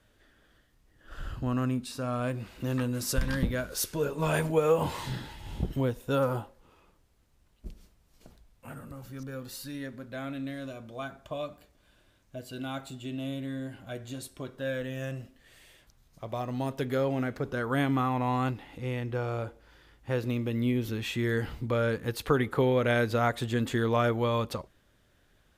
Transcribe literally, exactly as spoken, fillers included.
One on each side. And in the center you got a split live well with uh I don't know if you'll be able to see it, but down in there, that black puck, that's an oxygenator. I just put that in about a month ago when I put that ram mount on, and uh, hasn't even been used this year, but it's pretty cool. It adds oxygen to your live well. It's